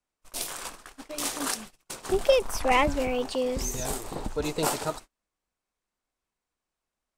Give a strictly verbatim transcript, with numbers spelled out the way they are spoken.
What are you thinking? I think it's raspberry juice. Yeah. What do you think the cup's